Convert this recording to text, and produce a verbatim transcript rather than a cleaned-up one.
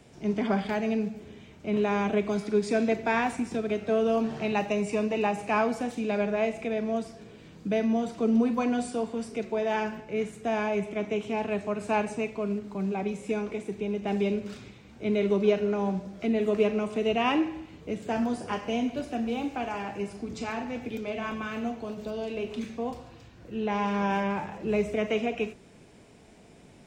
en trabajar en, en la reconstrucción de paz y sobre todo en la atención de las causas, y la verdad es que vemos, vemos con muy buenos ojos que pueda esta estrategia reforzarse con, con la visión que se tiene también en el gobierno, en el gobierno federal. Estamos atentos también para escuchar de primera mano con todo el equipo la, la estrategia que